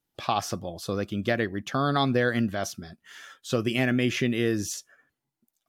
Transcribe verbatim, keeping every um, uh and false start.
possible so they can get a return on their investment. So the animation is